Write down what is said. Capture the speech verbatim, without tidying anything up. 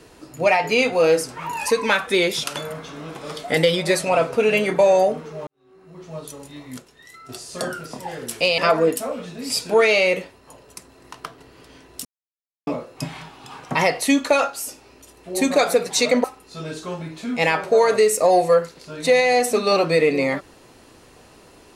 What I did was took my fish, and then you just want to put it in your bowl. Which one's gonna give you the surface area? And I would spread. I had two cups, two cups of the chicken broth. So there's gonna be two. And I pour this over just a little bit in there.